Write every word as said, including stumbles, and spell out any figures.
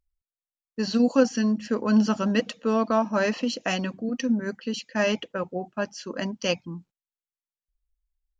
Besuche sind für unsere Mitbürger häufig eine gute Möglichkeit, Europa zu entdecken.